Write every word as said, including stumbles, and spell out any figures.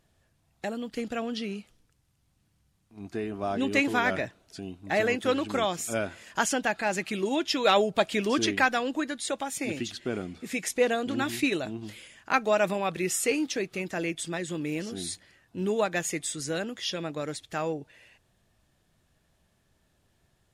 ela não tem para onde ir. Não tem vaga. Não tem vaga. Lugar. Sim, não Aí ela entrou no cross. É. A Santa Casa que lute, a U P A que lute, Sim. e cada um cuida do seu paciente. E fica esperando. E fica esperando uhum, na fila. Uhum. Agora vão abrir cento e oitenta leitos, mais ou menos, Sim. no H C de Suzano, que chama agora Hospital